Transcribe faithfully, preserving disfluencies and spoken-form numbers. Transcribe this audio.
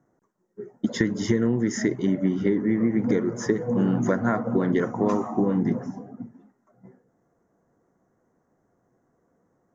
Icyo gihe numvise ibihe bibi bigarutse nkumva ntakongera kubaho ukundi.